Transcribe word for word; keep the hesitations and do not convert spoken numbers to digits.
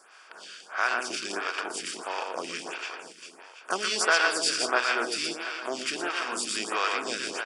هر جوری توفیق ها آینده. اما یه سرنوشت عملیاتی ممکنه روزگاری نداره.